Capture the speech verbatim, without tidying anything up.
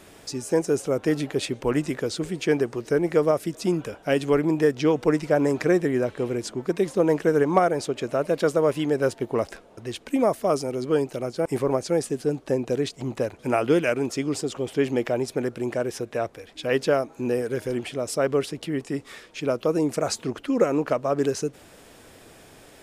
Asistență strategică și politică suficient de puternică va fi țintă. Aici vorbim de geopolitica neîncrederii, dacă vreți. Cu cât există o neîncredere mare în societate, aceasta va fi imediat speculată. Deci prima fază în războiul internațional, informațiunea este să te întărești intern. În al doilea rând, sigur, să-ți construiești mecanismele prin care să te aperi. Și aici ne referim și la cyber security și la toată infrastructura nu capabilă să